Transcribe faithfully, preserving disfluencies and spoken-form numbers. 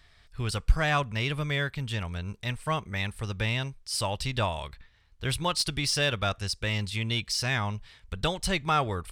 who is a proud Native American gentleman and frontman for the band Salty Dog. There's much to be said about this band's unique sound, but don't take my word for it.